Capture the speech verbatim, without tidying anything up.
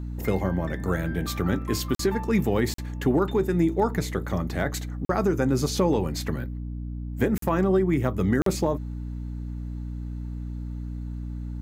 Philharmonic Grand Instrument is specifically voiced to work within the orchestra context rather than as a solo instrument. Then finally we have the Miroslav